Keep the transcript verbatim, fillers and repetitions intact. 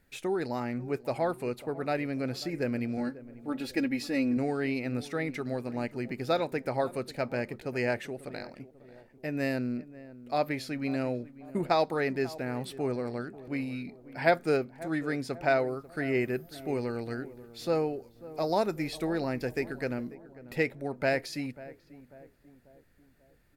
storyline with the Harfoots where we're not even going to see them anymore. We're just going to be seeing Nori and the Stranger more than likely, because I don't think the Harfoots come back until the actual finale. And then, obviously, we know who Halbrand is now, spoiler alert. We have the three rings of power created, spoiler alert. So, a lot of these storylines, I think, are going to take more backseat